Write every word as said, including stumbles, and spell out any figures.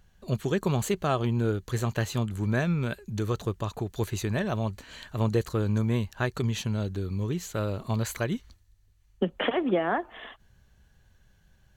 On pourrait commencer par une présentation de vous-même, de votre parcours professionnel avant, avant d'être nommé High Commissioner de Maurice euh, en Australie. Très bien.